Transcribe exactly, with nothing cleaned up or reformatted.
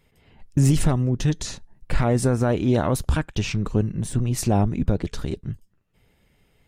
Sie vermutet, Kaiser sei eher aus praktischen Gründen zum Islam übergetreten.